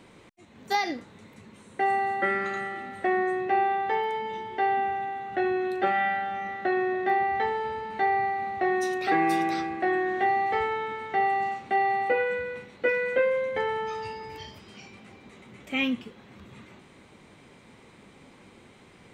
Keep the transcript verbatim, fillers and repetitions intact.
चल thank you.